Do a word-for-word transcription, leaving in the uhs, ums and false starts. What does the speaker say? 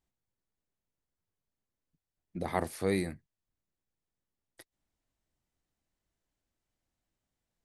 ده حرفيا.